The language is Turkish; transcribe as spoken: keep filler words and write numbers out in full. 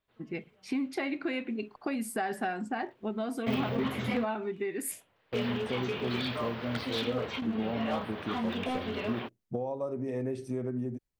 Şimdi çayı koyabilir, koy istersen sen. Ondan sonra muhabbeti devam ederiz. Sonra boğa muhabbeti yapalım. Boğaları bir eleştirelim.